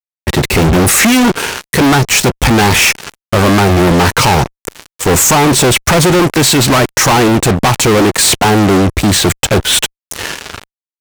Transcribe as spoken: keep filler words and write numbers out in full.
Kingdom. Few can match the panache of Emmanuel Macron. For France as president, this is like trying to butter an expanding piece of toast.